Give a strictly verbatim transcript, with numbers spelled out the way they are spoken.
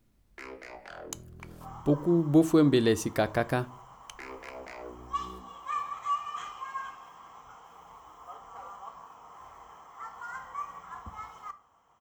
Puku bofu embele si kakaka.